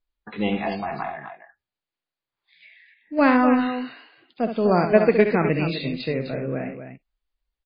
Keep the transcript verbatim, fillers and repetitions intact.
marketing as my minor niner. Wow. That's a lot. That's a good combination too, by the way.